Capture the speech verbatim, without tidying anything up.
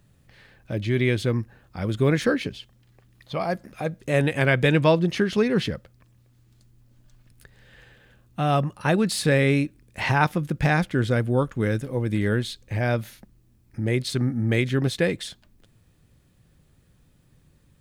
uh, Judaism, I was going to churches. So I've, I've and, and I've been involved in church leadership. Um, I would say half of the pastors I've worked with over the years have made some major mistakes.